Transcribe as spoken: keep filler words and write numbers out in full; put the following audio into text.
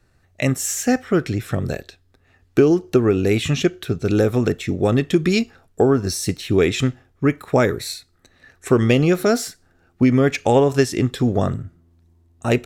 And separately from that, build the relationship to the level that you want it to be or the situation requires. For many of us, we merge all of this into one. I